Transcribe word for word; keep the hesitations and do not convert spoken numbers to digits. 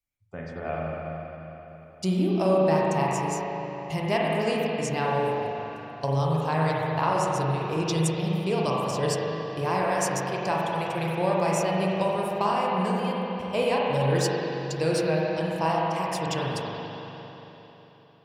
Thanks for having me. Do you owe back taxes? Pandemic relief is now over. Along with hiring thousands of new agents and field officers, the I R S has kicked off twenty twenty-four by sending over five million pay-up letters to those who have unfiled tax returns.